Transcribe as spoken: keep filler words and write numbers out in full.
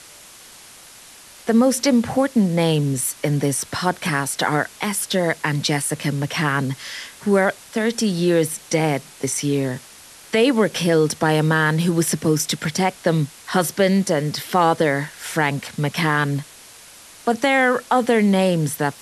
The most important names in this podcast are Esther and Jessica McCann, who are thirty years dead this year. They were killed by a man who was supposed to protect them, husband and father Frank McCann. But there are other names that